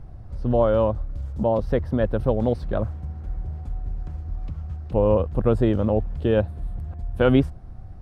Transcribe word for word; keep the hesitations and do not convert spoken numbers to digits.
så var jag bara sex meter från Oskar på, på receiven. Och för jag visste